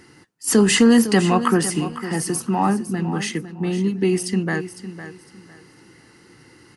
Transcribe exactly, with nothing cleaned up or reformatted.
Socialist Democracy has a small membership, mainly based in Belgium.